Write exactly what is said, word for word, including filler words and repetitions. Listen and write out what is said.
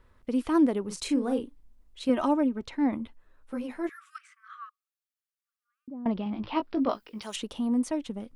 but he found that it was too late. She had already returned, for he heard her voice in the hall. He lay down again and kept the book until she came in search of it.